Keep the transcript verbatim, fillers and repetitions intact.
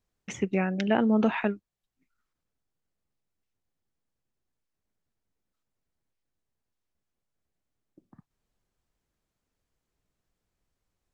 كسب يعني، لا الموضوع حلو.